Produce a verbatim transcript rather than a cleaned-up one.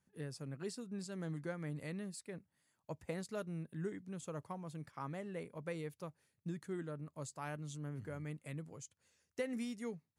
øh, sådan ridset den, ligesom man vil gøre med en andeskin, og pensler den løbende, så der kommer sådan en karamellag, og bagefter nedkøler den og steger den, som man vil gøre med en andebryst. Den video